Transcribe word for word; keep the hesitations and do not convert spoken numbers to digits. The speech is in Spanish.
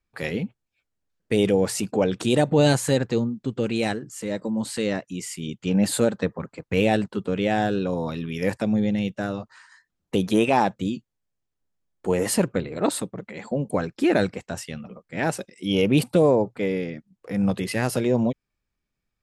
Ok. Pero si cualquiera puede hacerte un tutorial, sea como sea, y si tienes suerte porque pega el tutorial o el video está muy bien editado, te llega a ti, puede ser peligroso porque es un cualquiera el que está haciendo lo que hace. Y he visto que en noticias ha salido mucho